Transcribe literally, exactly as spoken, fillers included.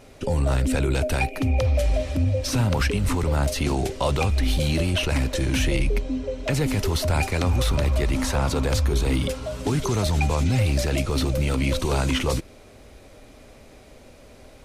Online felületek. Számos információ, adat, hír és lehetőség. Ezeket hozták el a huszonegyedik század eszközei. Olykor azonban nehéz eligazodni a virtuális lab